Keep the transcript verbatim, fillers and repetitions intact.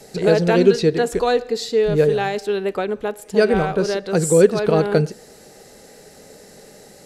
Ja, also dann reduzierte, das Goldgeschirr ja, vielleicht ja. oder der goldene Platzteller. Ja, genau. Das, oder das also Gold ist gerade ganz